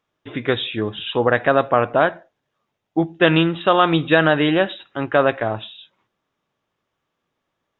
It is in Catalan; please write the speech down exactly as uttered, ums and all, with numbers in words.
verificació sobre cada apartat, obtenint-se la mitjana d'elles en cada cas.